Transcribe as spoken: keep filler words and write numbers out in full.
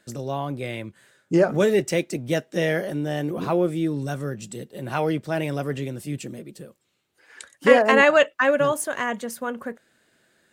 was the long game. Yeah. What did it take to get there? And then how have you leveraged it? And how are you planning on leveraging in the future maybe too? Yeah. And, and I would, I would yeah. also add just one quick